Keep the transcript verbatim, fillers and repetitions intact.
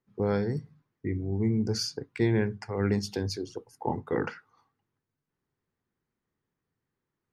by removing the second and third instances of Concord.